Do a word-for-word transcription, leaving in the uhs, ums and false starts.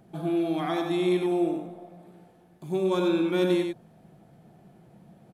عديل هو الملك